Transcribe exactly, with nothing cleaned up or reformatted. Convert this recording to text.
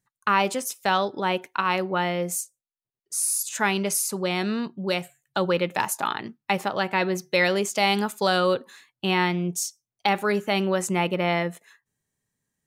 I just felt like I was trying to swim with a weighted vest on. I felt like I was barely staying afloat and everything was negative.